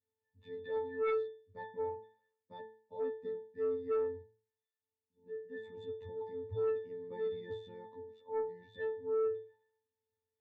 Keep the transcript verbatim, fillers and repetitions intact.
G W S background. But I think the um, th this was a talking point in media circles. I'll use that word.